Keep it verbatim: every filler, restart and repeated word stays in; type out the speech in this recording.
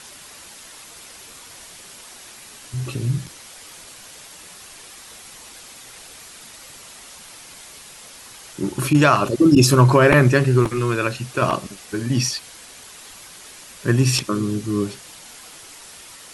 Ok. Figata, quindi sono coerenti anche con il nome della città. Bellissimo, bellissima come cosa.